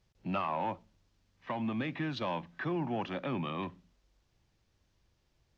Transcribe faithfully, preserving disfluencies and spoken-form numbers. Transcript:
Now, from the makers of Cold Water Omo,